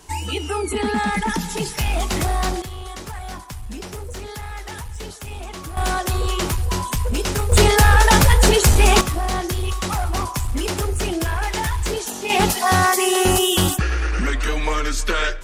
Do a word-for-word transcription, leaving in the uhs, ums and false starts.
Make your money stack.